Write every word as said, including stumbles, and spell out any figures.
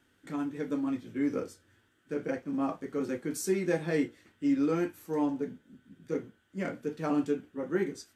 can't have the money to do this. They backed him up because they could see that, hey, he learnt from the, the you know, the talented Rodriguez.